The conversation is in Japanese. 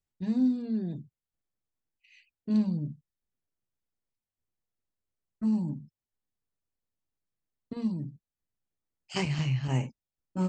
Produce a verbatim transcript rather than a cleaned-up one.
うん、うん、うん、うん。はいはいはい。